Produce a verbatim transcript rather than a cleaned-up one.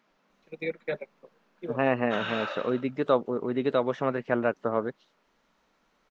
সেটার দিকে একটু খেয়াল রাখতে হবে। কি বল? হ্যাঁ হ্যাঁ হ্যাঁ, ওই দিক দিয়ে তো, ওই দিকে তো অবশ্যই আমাদের খেয়াল রাখতে হবে।